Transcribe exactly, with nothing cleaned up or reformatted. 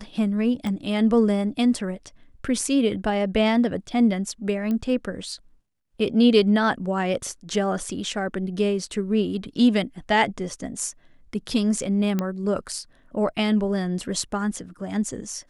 Henry and Anne Boleyn enter it, preceded by a band of attendants bearing tapers. It needed not Wyatt's jealousy-sharpened gaze to read, even at that distance, the king's enamored looks or Anne Boleyn's responsive glances.